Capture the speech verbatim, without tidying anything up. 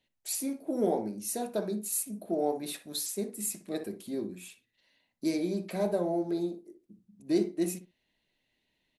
Cinco homens, certamente cinco homens com cento e cinquenta quilos. E aí, cada homem de- desse